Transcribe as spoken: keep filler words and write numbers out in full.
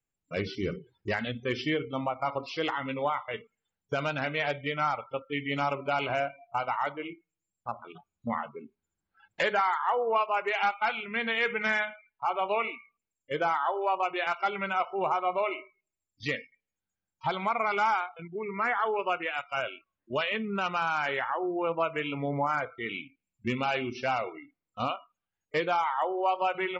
ما يصير. يعني انت يصير لما تاخذ سلعه من واحد ثمنها مئة دينار تعطي دينار بدالها، هذا عدل؟ طبعا لا، مو عدل. اذا عوض باقل من ابنه هذا ظلم، اذا عوض باقل من اخوه هذا ظلم. زين، هالمره لا نقول ما يعوض باقل، وانما يعوض بالمماثل بما يساوي. ها؟ اذا عوض بالم...